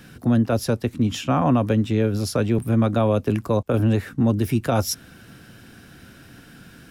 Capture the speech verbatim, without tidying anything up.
dokumentacja techniczna, ona będzie w zasadzie wymagała tylko pewnych modyfikacji.